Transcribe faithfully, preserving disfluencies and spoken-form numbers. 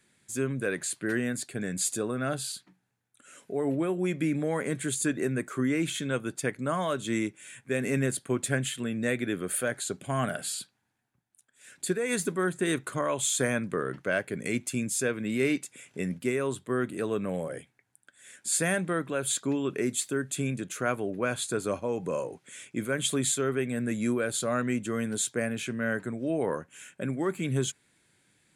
that experience can instill in us? Or will we be more interested in the creation of the technology than in its potentially negative effects upon us? Today is the birthday of Carl Sandburg, back in eighteen seventy-eight in Galesburg, Illinois. Sandburg left school at age thirteen to travel west as a hobo, eventually serving in the U S Army during the Spanish-American War and working his